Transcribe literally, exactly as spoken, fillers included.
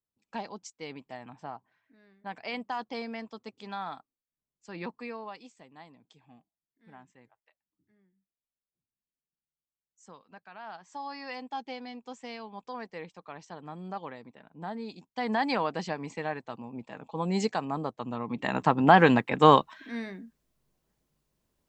一回落ちてみたいなさ、うん、なんかエンターテインメント的なそういう抑揚は一切ないのよ基本フランス映画って、うんうん、そうだからそういうエンターテインメント性を求めてる人からしたらなんだこれみたいな、何一体何を私は見せられたのみたいな、このにじかん何だったんだろうみたいな多分なるんだけど、うん